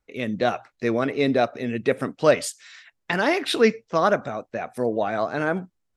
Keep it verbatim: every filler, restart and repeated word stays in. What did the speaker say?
end up. They want to end up in a different place. And I actually thought about that for a while, and I'm